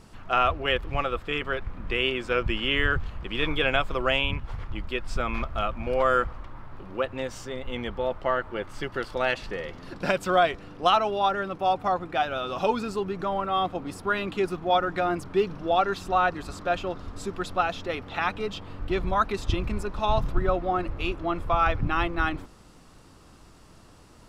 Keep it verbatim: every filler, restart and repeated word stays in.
uh, with one of the favorite days of the year. If you didn't get enough of the rain, you get some uh, more wetness in, in the ballpark with Super Splash Day. That's right. A lot of water in the ballpark. We've got uh, the hoses will be going off. We'll be spraying kids with water guns. Big water slide. There's a special Super Splash Day package. Give Marcus Jenkins a call, three oh one, eight one five, nine nine four.